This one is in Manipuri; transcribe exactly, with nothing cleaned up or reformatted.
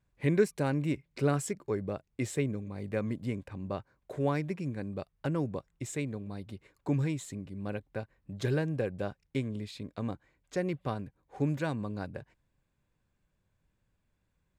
ꯍꯤꯟꯗꯨꯁꯇꯥꯟꯒꯤ ꯀ꯭ꯂꯥꯁꯤꯛ ꯑꯣꯏꯕ ꯏꯁꯩ-ꯅꯣꯡꯃꯥꯏꯗ ꯃꯤꯠꯌꯦꯡ ꯊꯝꯕ ꯈ꯭ꯋꯥꯏꯗꯒꯤ ꯉꯟꯕ ꯑꯅꯧꯕ ꯏꯁꯩ-ꯅꯣꯡꯃꯥꯏꯒꯤ ꯀꯨꯝꯍꯩꯁꯤꯡꯒꯤ ꯃꯔꯛꯇ ꯖꯂꯟꯙꯔꯗ ꯏꯪ ꯂꯤꯁꯤꯡ ꯑꯃ ꯆꯅꯤꯄꯥꯟ ꯍꯨꯝꯗ꯭ꯔꯥ ꯃꯉꯥꯗ